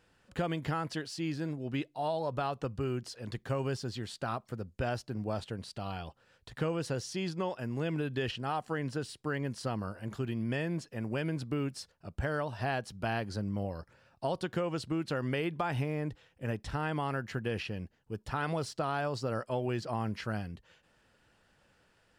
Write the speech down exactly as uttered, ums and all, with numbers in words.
Upcoming concert season will be all about the boots, and Tecovas is your stop for the best in Western style. Tecovas has seasonal and limited edition offerings this spring and summer, including men's and women's boots, apparel, hats, bags, and more. All Tecovas boots are made by hand in a time-honored tradition with timeless styles that are always on trend.